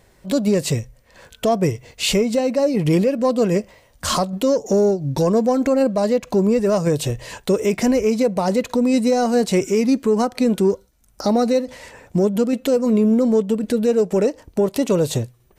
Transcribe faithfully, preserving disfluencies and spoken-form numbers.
দিয়েছে, তবে সেই জায়গায় রেলের বদলে খাদ্য ও গণবন্টনের বাজেট কমিয়ে দেওয়া হয়েছে। তো এখানে এই যে বাজেট কমিয়ে দেওয়া হয়েছে এরই প্রভাব কিন্তু আমাদের মধ্যবিত্ত এবং নিম্ন মধ্যবিত্তদের ওপরে পড়তে চলেছে।